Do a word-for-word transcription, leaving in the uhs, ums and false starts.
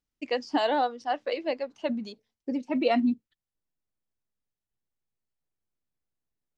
دي كانت شعرها مش عارفه ايه، فهي كانت بتحب دي. كنت بتحبي انهي؟